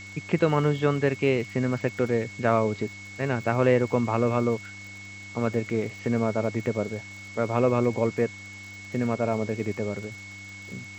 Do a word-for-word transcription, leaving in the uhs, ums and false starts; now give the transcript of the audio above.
শিক্ষিত মানুষজনদেরকে সিনেমা সেক্টরে যাওয়া উচিত, তাই না? তাহলে এরকম ভালো ভালো আমাদেরকে সিনেমা তারা দিতে পারবে, বা ভালো ভালো গল্পের সিনেমা তারা আমাদেরকে দিতে পারবে।